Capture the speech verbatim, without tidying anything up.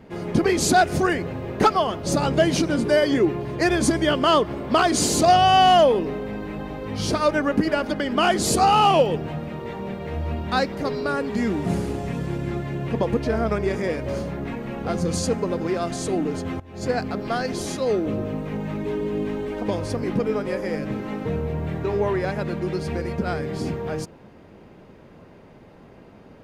to be set free. Come on, salvation is near you. It is in your mouth. My soul, shout it, repeat after me. My soul, I command you. Come on, put your hand on your head as a symbol of where our soul is. Say, my soul. Come on, some of you put it on your head. Don't worry, I had to do this many times. I